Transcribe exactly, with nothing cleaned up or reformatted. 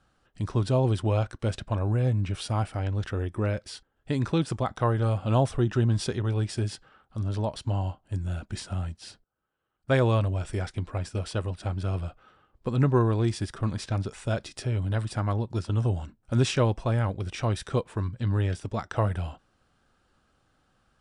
includes all of his work based upon a range of sci-fi and literary greats. It includes The Black Corridor and all three Dreaming City releases, and there's lots more in there besides. They alone are worth the asking price though several times over, but the number of releases currently stands at thirty-two, and every time I look there's another one, and this show will play out with a choice cut from Imria's The Black Corridor.